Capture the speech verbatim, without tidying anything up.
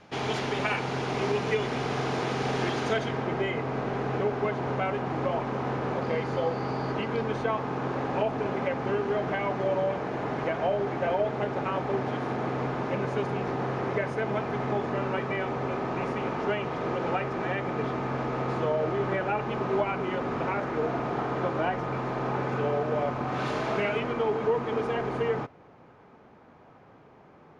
This can be hot. It will kill you. If you touch it, you're dead. No questions about it, you're gone. Okay, so even in the shop, often we have third rail power going on. We got all we got all types of high voltages in the systems. We got seven hundred fifty volts running right now in D C and drains with the lights and the air conditioning. So we've had a lot of people go out here to the hospital because of accidents. So uh, now, even though we work in this atmosphere,